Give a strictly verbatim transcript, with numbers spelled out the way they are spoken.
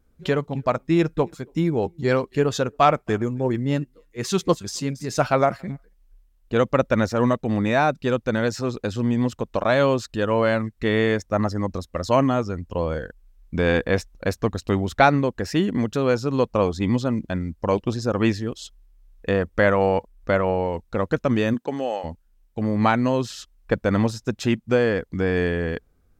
quiero compartir tu objetivo, quiero, quiero ser parte de un movimiento. Eso es lo que sí empieza a jalar gente. Quiero pertenecer a una comunidad, quiero tener esos, esos mismos cotorreos, quiero ver qué están haciendo otras personas dentro de, de est- esto que estoy buscando, que sí, muchas veces lo traducimos en, en productos y servicios, eh, pero, pero creo que también como, como humanos que tenemos este chip de, de,